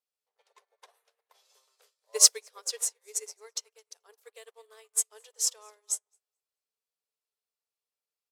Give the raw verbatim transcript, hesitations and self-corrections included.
This spring concert series is your ticket to unforgettable nights under the stars.